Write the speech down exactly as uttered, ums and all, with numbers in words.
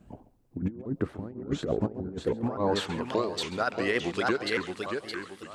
Would you like to find yourself miles from the poles and not be able to get to?